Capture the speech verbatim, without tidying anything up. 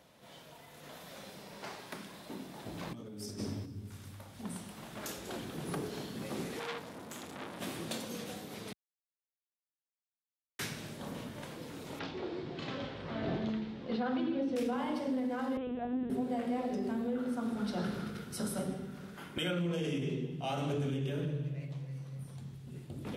J'invite M. Bahajan Lenawe, fondateur de Tamil Sans Frontières, sur scène.